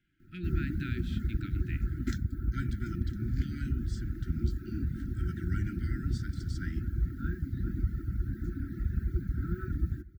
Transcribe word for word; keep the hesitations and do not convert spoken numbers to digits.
Allebei thuis in quarantaine. I've developed mild symptoms of the coronavirus, that's to say